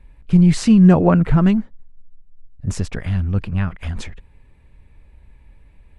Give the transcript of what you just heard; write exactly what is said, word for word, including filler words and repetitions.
Can you see no one coming?" And Sister Anne, looking out, answered,